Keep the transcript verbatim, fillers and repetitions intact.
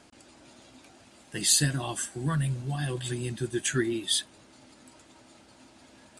They set off, running wildly into the trees.